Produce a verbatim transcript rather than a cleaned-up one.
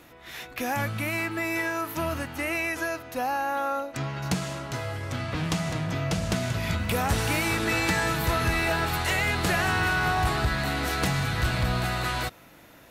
God gave me you for the days of doubt. God gave me you for the ups and downs.